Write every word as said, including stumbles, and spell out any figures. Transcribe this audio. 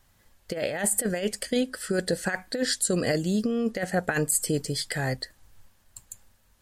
Der Erste Weltkrieg führte faktisch zum Erliegen der Verbandstätigkeit.